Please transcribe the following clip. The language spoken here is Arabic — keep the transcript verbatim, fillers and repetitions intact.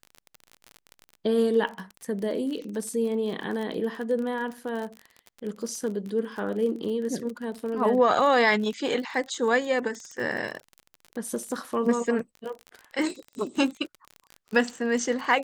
إيه لا تصدقي، بس يعني انا الى حد ما عارفة القصة بتدور حوالين ايه، بس ممكن اتفرج هو عليه. اه يعني في إلحاد شوية بس. بس استغفر الله بس م... العظيم يا رب. بس مش الحاجة